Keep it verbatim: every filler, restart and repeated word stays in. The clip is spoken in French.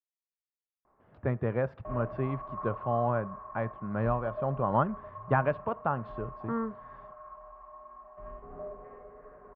qui t'intéressent, qui te motivent, qui te font euh, être une meilleure version de toi-même, il en reste pas tant que ça, tu sais. Mm.